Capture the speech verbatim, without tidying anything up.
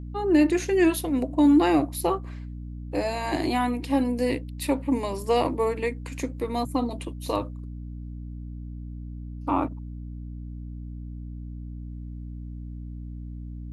Sen ne düşünüyorsun bu konuda yoksa e, yani kendi çapımızda böyle küçük bir masa mı tutsak?